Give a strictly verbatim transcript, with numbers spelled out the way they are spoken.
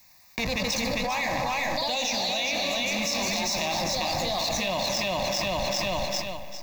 It's required. Does your license have pills? Pills, pills, pills, pills, pills.